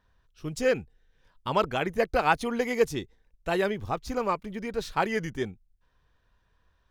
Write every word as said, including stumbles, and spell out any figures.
শুনছেন, আমার গাড়িতে একটা আঁচড় লেগে গেছে, তাই আমি ভাবছিলাম আপনি যদি এটা সারিয়ে দিতেন।